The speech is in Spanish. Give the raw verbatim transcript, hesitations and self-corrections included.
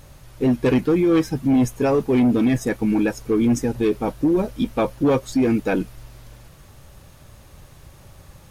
El territorio es administrado por Indonesia como las provincias de Papúa y Papúa Occidental.